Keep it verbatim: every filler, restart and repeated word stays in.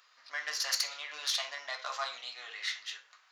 Statement is testimony to the strength and depth of our unique relationship.